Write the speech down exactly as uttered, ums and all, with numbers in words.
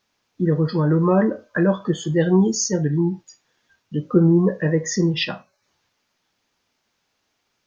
Il rejoint Lomol alors que ce dernier sert de limite de commune avec Sénéchas.